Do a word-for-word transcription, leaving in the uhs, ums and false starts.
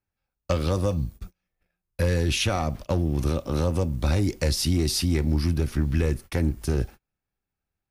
غضب شعب أو غضب هيئة سياسية موجودة في البلاد كانت